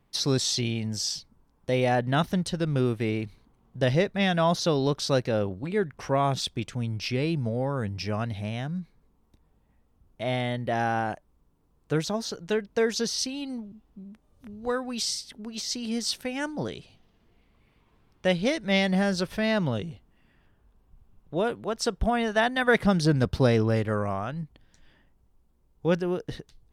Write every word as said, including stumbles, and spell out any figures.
useless scenes. They add nothing to the movie. The hitman also looks like a weird cross between Jay Moore and Jon Hamm. And uh, there's also there there's a scene where we we see his family. The hitman has a family. What what's the point of that? Never comes into play later on. What the,